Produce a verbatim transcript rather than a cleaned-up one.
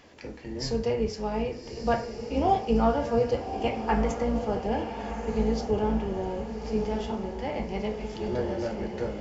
So that is why, but you know, in order for you to get understand further, you can just go down to the Singtel shop later and let them explain to us.